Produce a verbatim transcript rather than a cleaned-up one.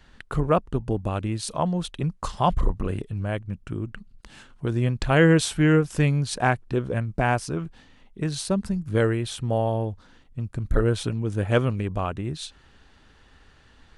corruptible bodies almost incomparably in magnitude, where the entire sphere of things, active and passive, is something very small in comparison with the heavenly bodies.